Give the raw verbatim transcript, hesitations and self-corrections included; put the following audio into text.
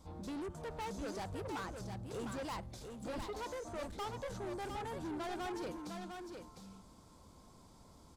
বিলুপ্তপ্রায় প্রজাতির মাছ। এই জেলার বসিরহাটের প্রত্যন্ত সুন্দরবনের হিঙ্গলগঞ্জের